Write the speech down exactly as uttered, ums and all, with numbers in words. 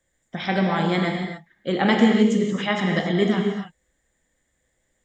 في حاجة معينة، الأماكن اللي أنتِ بتروحيها فأنا باقلّدها.